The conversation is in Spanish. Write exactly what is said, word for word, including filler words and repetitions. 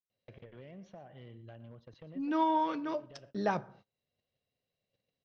que venza, eh, la negociación esa, No, no, ir a la... la